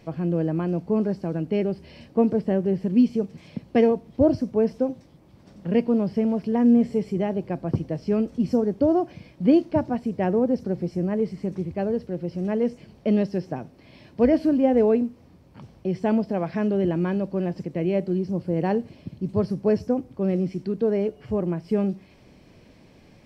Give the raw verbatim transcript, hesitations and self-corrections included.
trabajando de la mano con restauranteros, con prestadores de servicio, pero por supuesto reconocemos la necesidad de capacitación y sobre todo de capacitadores profesionales y certificadores profesionales en nuestro estado. Por eso el día de hoy estamos trabajando de la mano con la Secretaría de Turismo Federal y por supuesto con el Instituto de Formación